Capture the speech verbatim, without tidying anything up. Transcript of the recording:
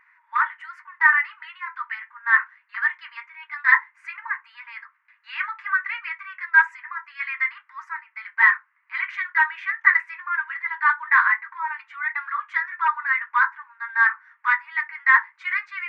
వాళ్ళు చూసుకుంటారని మీడియాతో పేర్కొన్నారు. ఎవరికి వ్యతిరేకంగా సినిమా తీయలేదు. ఏ ముఖ్యమంత్రి వ్యతిరేకంగా సినిమా తీయలేదని పోసాని తెలిపారు. ఎలక్షన్ కమిషన్ తన సినిమాను విడుదల కాకుండా అడ్డుకోవాలని చూడటంలో చంద్రబాబు నాయుడు పాత్ర ఉందన్నారు. పదేళ్ల క్రింద చిరంజీవి